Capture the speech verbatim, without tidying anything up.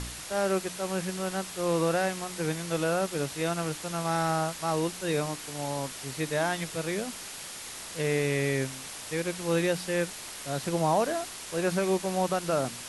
Claro que estamos diciendo en alto Doraemon, dependiendo de la edad, pero si es una persona más, más adulta, digamos como diecisiete años para arriba, eh, yo creo que podría ser, así como ahora, podría ser algo como Dandadan.